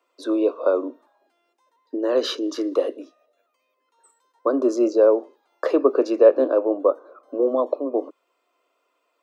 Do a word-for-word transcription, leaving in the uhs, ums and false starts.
zo ya faru na rashin jin daɗi wanda zai jawo kai baka ji daɗin abun ba, mu ma kuma ba mu